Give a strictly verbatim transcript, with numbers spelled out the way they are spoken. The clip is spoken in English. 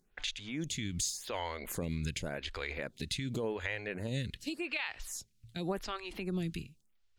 YouTube song from the Tragically Hip. The two go hand in hand. Take a guess at what song you think it might be.